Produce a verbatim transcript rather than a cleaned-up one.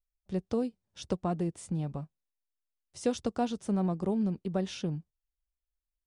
плитой, что падает с неба. Все, что кажется нам огромным и большим,